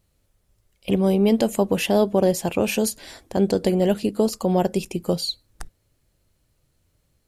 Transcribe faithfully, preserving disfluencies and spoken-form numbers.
El movimiento fue apoyado por desarrollos tanto tecnológicos como artísticos.